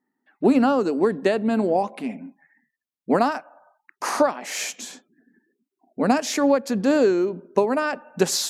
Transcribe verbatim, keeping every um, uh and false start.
We know that we're dead men walking. We're not crushed. We're not sure what to do, but we're not despair.